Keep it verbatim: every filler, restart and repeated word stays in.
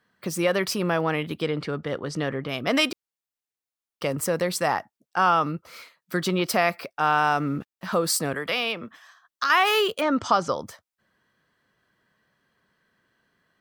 because the other team I wanted to get into a bit was Notre Dame, and they do. Again, so there's that. Um, Virginia Tech um, hosts Notre Dame. I am puzzled.